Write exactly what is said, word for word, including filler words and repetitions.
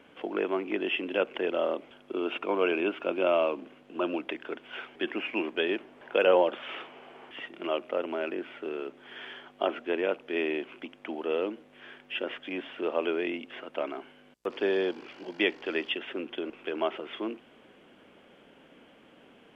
Foc la Evanghelie și în dreapta era scaunul relieviesc, avea mai multe cărți pentru slujbe care au ars în altar, mai ales a zgăriat pe pictură și a scris Hallelui Satana. Toate obiectele ce sunt pe masa sfânt